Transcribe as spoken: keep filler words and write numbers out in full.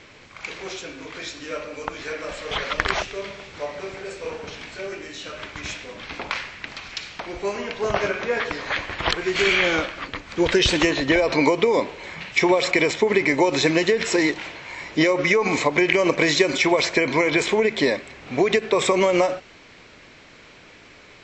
В прошлом две тысячи девятом году зерна сорок одна тысяча тонн, картофеля сорок восемь целых две десятых тысяч тонн. Выполнение плана мероприятий проведения в две тысячи девятом году Чувашской Республики года земледельца и объемов, определенно президент Чувашской Республики, будет основной на